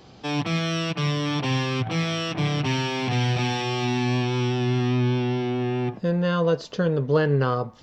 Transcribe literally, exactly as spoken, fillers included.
And now let's turn the blend knob.